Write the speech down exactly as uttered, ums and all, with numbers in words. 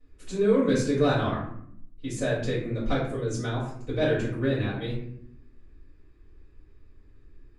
"Afternoon, Mister Glenarm," he said, taking the pipe from his mouth, the better to grin at me.